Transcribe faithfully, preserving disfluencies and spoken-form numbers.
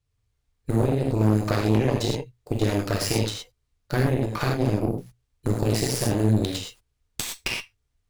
nooyenda kumanya ngu kahindura gye kugira ngu kasye gye kandi nikahamya ngu nookoresa esaano nungi.